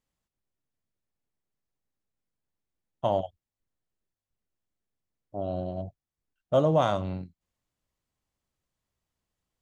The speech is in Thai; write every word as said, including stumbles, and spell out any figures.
อ๋ออ๋อแล้วระหว่าง